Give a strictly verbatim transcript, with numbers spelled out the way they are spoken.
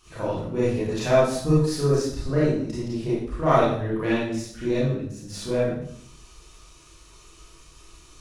called wicked. The child spoke so as plainly to indicate pride in her granny's preeminence in swearing.